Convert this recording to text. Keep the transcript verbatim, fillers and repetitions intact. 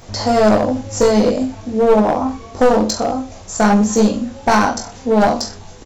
tell, they, were, put, something, but, what.